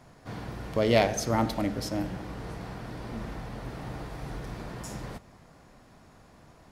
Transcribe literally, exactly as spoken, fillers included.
But yeah, it's around twenty percent.